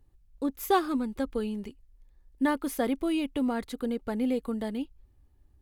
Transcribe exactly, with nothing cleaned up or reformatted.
ఉత్సాహమంతా పోయింది, నాకు సరిపోయేట్టు మార్చుకునే పని లేకుండానే.